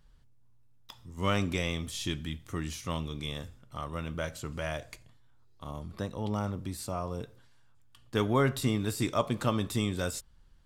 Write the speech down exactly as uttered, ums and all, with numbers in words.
Run game should be pretty strong again. Uh, running backs are back. Um, I think O-line will be solid. There were teams, let's see, up-and-coming teams that's